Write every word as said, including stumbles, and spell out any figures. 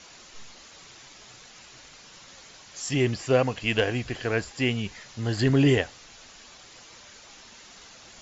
Семь самых ядовитых растений на Земле.